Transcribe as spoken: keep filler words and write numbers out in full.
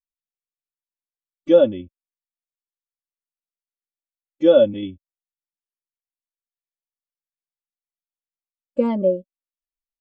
Gurney, Gurney, Gurney.